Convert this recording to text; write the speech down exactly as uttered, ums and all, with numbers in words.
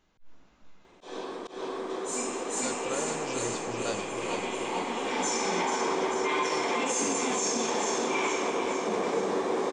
Как правильно жарить фундамент?